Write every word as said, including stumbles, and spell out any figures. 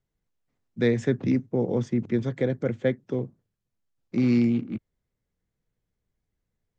de ese tipo o si piensas que eres perfecto y,